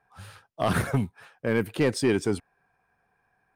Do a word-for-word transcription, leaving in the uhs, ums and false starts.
Um, and if you can't see it, it says